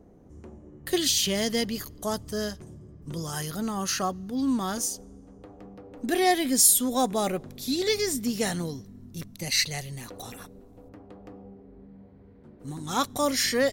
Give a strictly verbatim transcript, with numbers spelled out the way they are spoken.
Кілшә дә бик каты, былай гына ашап булмас. Берәрегез суга барып килегез дигән ул, иптәшләренә карап. Моңа каршы